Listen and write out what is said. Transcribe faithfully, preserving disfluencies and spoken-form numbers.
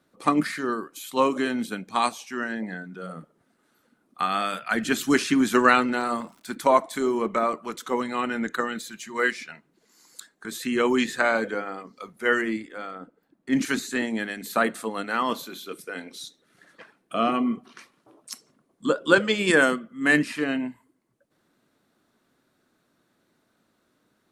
puncture slogans and posturing, and uh, uh, I just wish he was around now to talk to about what's going on in the current situation, because he always had uh, a very uh, interesting and insightful analysis of things. Um, let, let me uh, mention